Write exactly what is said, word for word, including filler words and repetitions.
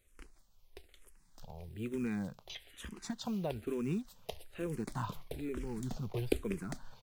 어, 미군의 최첨단 드론이 사용됐다. 이 뭐 뉴스를 보셨을 겁니다.